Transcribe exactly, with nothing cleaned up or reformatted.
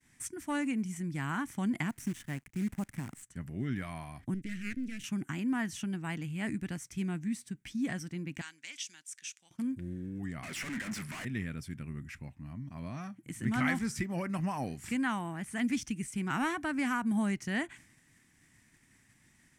letzten Folge in diesem Jahr von Erbsenschreck, dem Podcast. Jawohl, ja. Und wir haben ja schon einmal, ist schon eine Weile her, über das Thema Wüstopie, also den veganen Weltschmerz, gesprochen. Oh ja, ist schon eine ganze Weile her, dass wir darüber gesprochen haben, aber ist wir greifen noch das Thema heute nochmal auf. Genau, es ist ein wichtiges Thema, aber, aber wir haben heute